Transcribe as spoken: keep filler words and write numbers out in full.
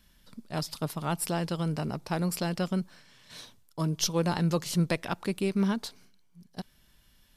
erst Referatsleiterin, dann Abteilungsleiterin und Schröder einem wirklich ein Backup gegeben hat.